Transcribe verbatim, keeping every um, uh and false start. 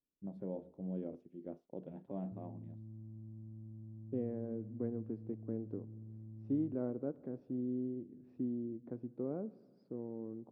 No sé vos cómo diversificás o tenés todo en Estados Unidos. Eh, bueno, pues te cuento. Sí, la verdad, casi, sí, casi todas son